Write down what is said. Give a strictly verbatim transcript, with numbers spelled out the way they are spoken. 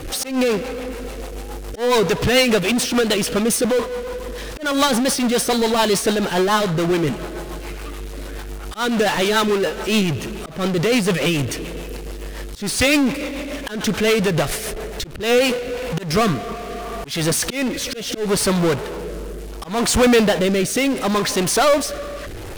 singing, or the playing of instrument that is permissible, then Allah's Messenger sallallahu alaihi wasallam allowed the women on the Ayyamul Eid, upon the days of Eid, to sing and to play the daf, to play the drum, which is a skin stretched over some wood. Amongst women that they may sing amongst themselves,